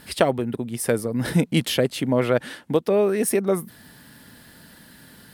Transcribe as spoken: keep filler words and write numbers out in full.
Chciałbym drugi sezon i trzeci może, bo to jest jedna z